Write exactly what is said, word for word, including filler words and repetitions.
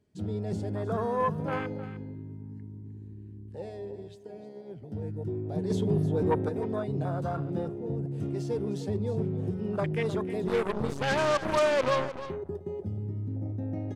Mines en el ojo, desde luego, parece un juego, pero no hay nada mejor que ser un señor de aquello que vieron mis abuelos.